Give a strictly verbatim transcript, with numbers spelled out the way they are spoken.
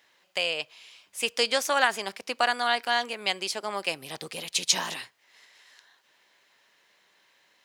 Te, si estoy yo sola, si no es que estoy parando a hablar con alguien, me han dicho como que, mira, tú quieres chichar.